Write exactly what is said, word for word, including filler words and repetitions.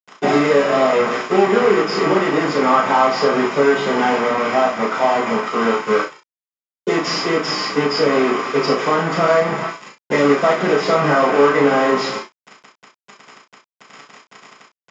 Yeah, uh, well, really, it's, what it is in our house every Thursday night when we have the Cardinal crew, it's it's it's a it's a fun time, and if I could have somehow organized